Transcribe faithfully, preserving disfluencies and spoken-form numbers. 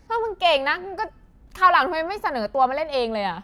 ถ้ามึงเก่งนะก็คราวหลังทำไมไม่เสนอตัวมาเล่นเองเลยอะ